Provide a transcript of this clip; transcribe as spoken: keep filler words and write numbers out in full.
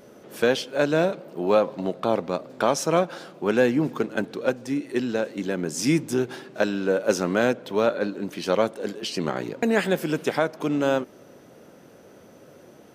فاشلة ومقاربة قاصرة، ولا يمكن أن تؤدي إلا إلى مزيد الأزمات والانفجارات الاجتماعية. يعني احنا في الاتحاد كنا